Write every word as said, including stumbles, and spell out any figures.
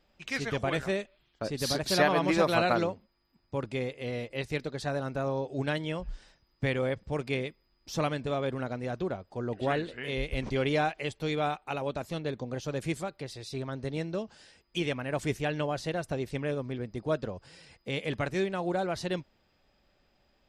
¿Y qué si se te juega? Parece, si te parece, se, Lama, se vamos a aclararlo, fatal. Porque eh, es cierto que se ha adelantado un año, pero es porque solamente va a haber una candidatura, con lo cual, sí, sí. Eh, en teoría, esto iba a la votación del Congreso de FIFA, que se sigue manteniendo, y de manera oficial no va a ser hasta diciembre de dos mil veinticuatro. Eh, el partido inaugural va a ser en